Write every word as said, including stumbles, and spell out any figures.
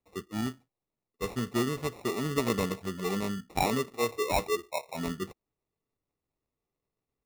Drittens, dass im Gegensatz zu unseren Landesregionen keine große Erdölförderung